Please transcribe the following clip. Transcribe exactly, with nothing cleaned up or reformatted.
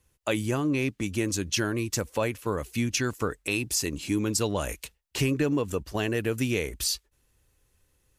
A young ape begins a journey to fight for a future for apes and humans alike. Kingdom of the Planet of the Apes.